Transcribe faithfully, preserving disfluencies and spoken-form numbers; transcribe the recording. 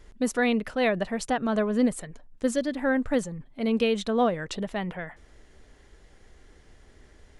Miss Vrain declared that her stepmother was innocent, visited her in prison, and engaged a lawyer to defend her.